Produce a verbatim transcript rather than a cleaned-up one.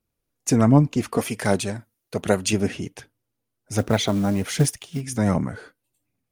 Cynamonki w Kofikadzie to prawdziwy hit. Zapraszam na nie wszystkich znajomych.